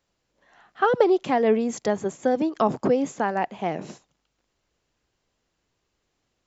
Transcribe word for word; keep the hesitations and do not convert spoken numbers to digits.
how many calories does a serving of Kueh Salat have